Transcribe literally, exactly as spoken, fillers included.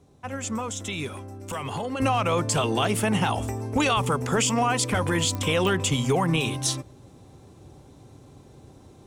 Matters most to you. From home and auto to life and health, we offer personalized coverage tailored to your needs.